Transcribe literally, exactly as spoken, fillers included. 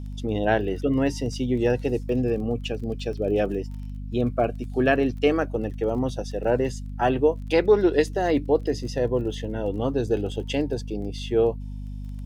minerales. Esto no es sencillo, ya que depende de muchas, muchas variables. Y en particular el tema con el que vamos a cerrar es algo que evolu- esta hipótesis ha evolucionado, ¿no? Desde los ochentas que inició